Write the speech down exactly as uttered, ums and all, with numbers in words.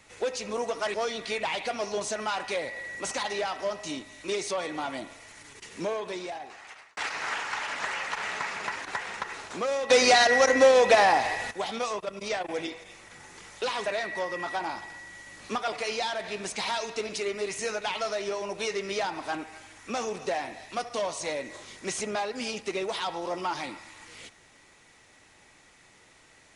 وجه مروق قريقوين كي دحي كمدلون سن ما arke maskaxdi iyo aqoonti miyay soo ilmaameen moogayaal moogayaal war mooga wax ma oga miyaa wali la dareenkooda maqana maqalka iyo aragii maskaxa u tabin jiray meerisada dhacdada iyo unugyada miyaa maqan ma hurdaan ma tooseen mise maalmihii tagay wax abuuran ma ahayn